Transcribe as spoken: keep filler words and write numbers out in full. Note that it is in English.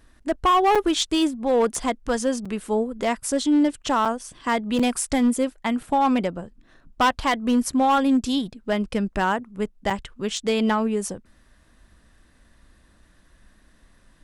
The power which these boards had possessed before the accession of Charles had been extensive and formidable, but had been small indeed when compared with that which they now usurp.